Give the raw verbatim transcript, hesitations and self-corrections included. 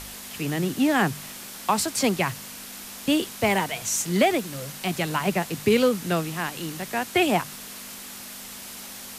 kvinderne i Iran. Og så tænkte jeg, det batter da slet ikke noget, at jeg liker et billede, når vi har en, der gør det her.